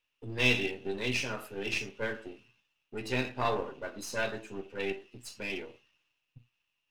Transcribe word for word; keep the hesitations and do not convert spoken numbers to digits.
In Haiti, the Nation of Haitian Party retained power but decided to replace its mayor.